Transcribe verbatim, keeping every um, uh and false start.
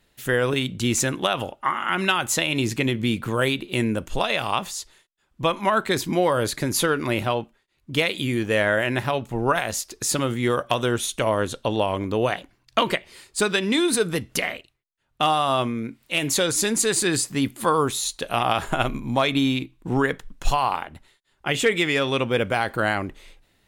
fairly decent level. I'm not saying he's going to be great in the playoffs, but Marcus Morris can certainly help get you there and help rest some of your other stars along the way. Okay, so the news of the day. Um, and so since this is the first uh, Mighty Rip pod, I should give you a little bit of background.